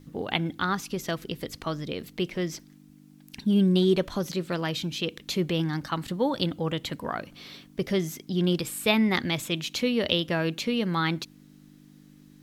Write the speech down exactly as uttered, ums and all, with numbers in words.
and ask yourself if it's positive, because you need a positive relationship to being uncomfortable in order to grow, because you need to send that message to your ego, to your mind.